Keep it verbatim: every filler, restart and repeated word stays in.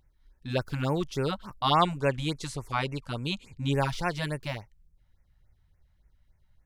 लखनऊ च आम गड्डियें च सफाई दी कमी निराशाजनक ऐ।